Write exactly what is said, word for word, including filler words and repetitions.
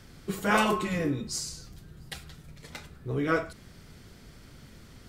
Falcons. Then we got